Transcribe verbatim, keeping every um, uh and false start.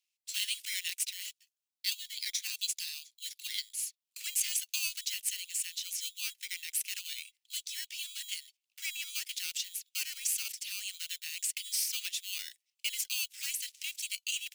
Planning for your next trip? Elevate your travel style with Quince. Quince has all the jet-setting essentials you'll want for your next getaway, like European linen, premium luggage options, buttery soft Italian leather bags, and so much more. And is all priced at fifty to eighty